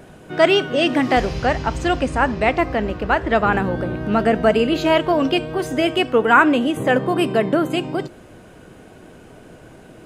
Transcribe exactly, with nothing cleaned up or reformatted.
करीब एक घंटा रुककर अफसरों के साथ बैठक करने के बाद रवाना हो गए, मगर बरेली शहर को उनके कुछ देर के प्रोग्राम ने ही सड़कों के गड्ढों से कुछ